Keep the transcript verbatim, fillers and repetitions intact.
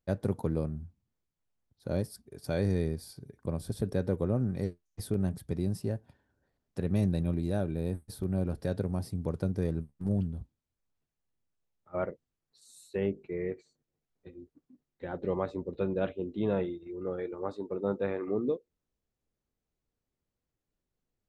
Teatro Colón. ¿Sabes? ¿Sabes? ¿Conoces el Teatro Colón? Es, es una experiencia tremenda, inolvidable. Es uno de los teatros más importantes del mundo. A ver, sé que es el teatro más importante de Argentina y uno de los más importantes del mundo.